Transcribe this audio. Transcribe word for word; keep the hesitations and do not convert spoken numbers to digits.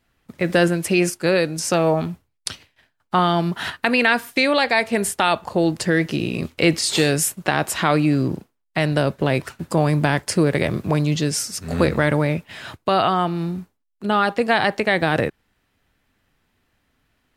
it doesn't taste good. So, um, I mean, I feel like I can stop cold turkey. It's just that's how you end up like going back to it again when you just quit mm. right away. But um, no, I think I, I think I got it.